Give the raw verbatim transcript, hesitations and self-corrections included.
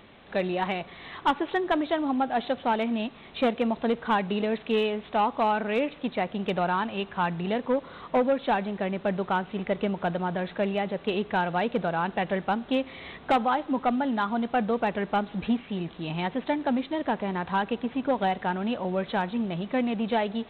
कर लिया है। असिस्टेंट कमिश्नर मोहम्मद अशरफ सालेह ने शहर के मुख्तलिफ खाद डीलर्स के स्टॉक और रेट्स की चेकिंग के दौरान एक खाद डीलर को ओवर चार्जिंग करने पर दुकान सील करके मुकदमा दर्ज कर लिया, जबकि एक कार्रवाई के दौरान पेट्रोल पंप के कवायद मुकम्मल न होने पर दो पेट्रोल पंप्स भी सील किए हैं। असिस्टेंट कमिश्नर का कहना था कि किसी को गैर कानूनी ओवर चार्जिंग नहीं करने दी जाएगी।